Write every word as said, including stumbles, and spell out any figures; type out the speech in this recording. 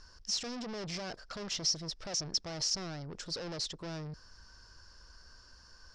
The stranger made Jacques conscious of his presence by a sigh which was almost a groan.